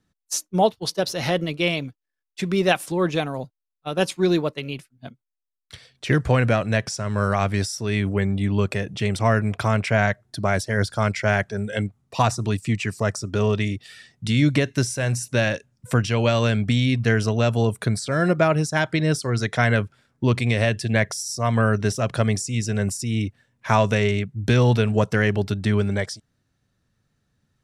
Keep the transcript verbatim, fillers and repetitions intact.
multiple steps ahead in a game to be that floor general. Uh, that's really what they need from him. To your point about next summer, obviously, when you look at James Harden contract, Tobias Harris contract, and, and possibly future flexibility, do you get the sense that for Joel Embiid, there's a level of concern about his happiness, or is it kind of looking ahead to next summer, this upcoming season, and see how they build and what they're able to do in the next year?